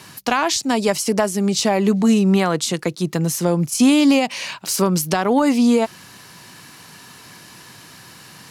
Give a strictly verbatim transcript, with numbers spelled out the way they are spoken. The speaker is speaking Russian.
страшно, я всегда замечаю любые мелочи какие-то на своем теле, в своем здоровье.